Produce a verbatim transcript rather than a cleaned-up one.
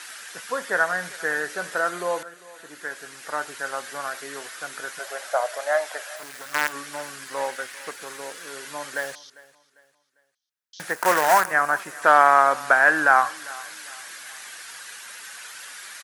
E poi chiaramente sempre all'ovest, ripeto, in pratica è la zona che io ho sempre frequentato, neanche il sud, non, non l'ovest, proprio lo, eh, non l'est. Colonia è una città bella.